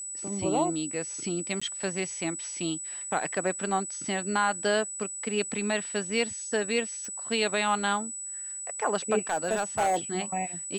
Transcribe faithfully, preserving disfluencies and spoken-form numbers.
Para Sim, mudar? amiga, sim, temos que fazer sempre, sim. Pá, acabei por não dizer nada porque queria primeiro fazer, saber se corria bem ou não. Aquelas Queria que se pancadas, já sabes, passar, não né? é?